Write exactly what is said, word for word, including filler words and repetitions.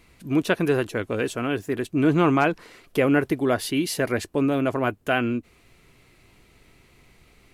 Mucha gente se ha hecho eco de eso, ¿no? Es decir, no es normal que a un artículo así se responda de una forma tan